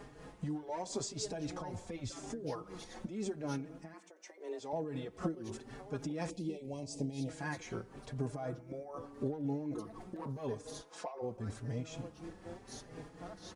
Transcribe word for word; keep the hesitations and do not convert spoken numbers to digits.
You will also see studies called phase four. These are done after treatment is already approved, but the F D A wants the manufacturer to provide more or longer or both follow-up information.